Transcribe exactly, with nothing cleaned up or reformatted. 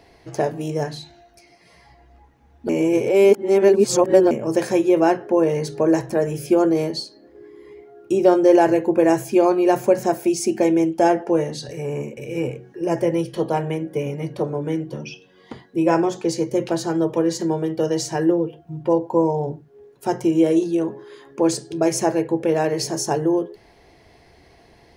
nuestras vidas. Eh, es el visor donde os dejáis llevar pues, por las tradiciones y donde la recuperación y la fuerza física y mental pues eh, eh, la tenéis totalmente en estos momentos. Digamos que si estáis pasando por ese momento de salud un poco fastidiadillo, pues vais a recuperar esa salud.